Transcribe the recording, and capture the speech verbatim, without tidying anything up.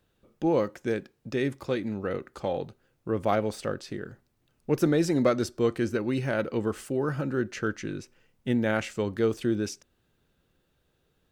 book that Dave Clayton wrote called Revival Starts Here. What's amazing about this book is that we had over four hundred churches in Nashville go through this